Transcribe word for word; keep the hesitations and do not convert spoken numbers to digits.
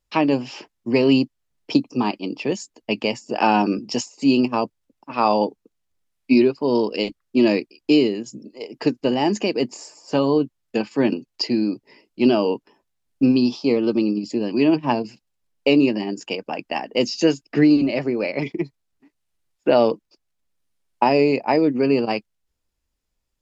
kind of really piqued my interest, I guess. Um, just seeing how how beautiful it, you know, is, because the landscape, it's so different to, you know, me here living in New Zealand. We don't have any landscape like that. It's just green everywhere. So I I would really like